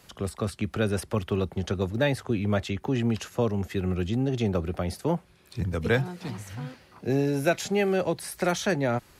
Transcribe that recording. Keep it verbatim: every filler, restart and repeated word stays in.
Kloskowski, prezes Portu Lotniczego w Gdańsku, i Maciej Kuźmicz, Forum Firm Rodzinnych. Dzień dobry Państwu. Dzień dobry. Dzień dobry. Zaczniemy od straszenia.